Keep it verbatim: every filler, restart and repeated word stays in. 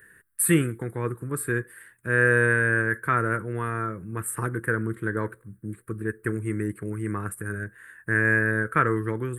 Sim, concordo com você. É, cara, uma, uma saga que era muito legal, que, que poderia ter um remake ou um remaster, né? É, cara, os jogos